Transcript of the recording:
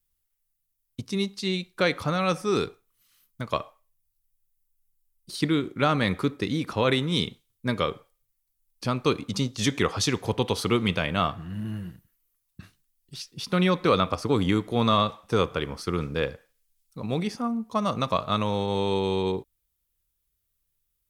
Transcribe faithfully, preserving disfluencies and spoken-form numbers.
いちにちいっかい必ずなんか昼ラーメン食っていい代わりになんかちゃんといちにちじゅっキロ走ることとするみたいな、うん、人によってはなんかすごい有効な手だったりもするんで、茂木さんかな、なんかあのー、